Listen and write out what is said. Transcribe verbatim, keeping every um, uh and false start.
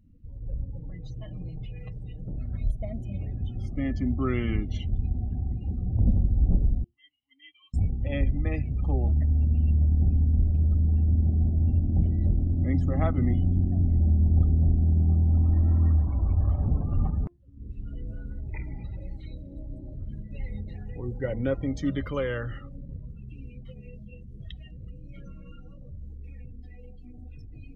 Stanton Bridge. En Mexico. Thanks for having me. We've got nothing to declare.